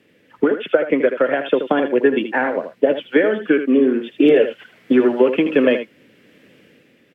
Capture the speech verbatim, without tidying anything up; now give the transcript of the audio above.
We're expecting that perhaps you'll find it within the hour. That's very good news if you're looking to make